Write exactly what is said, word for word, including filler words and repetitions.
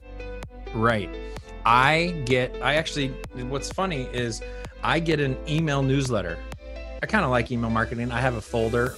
Right. I get, I actually, what's funny is I get an email newsletter. I kind of like email marketing. I have a folder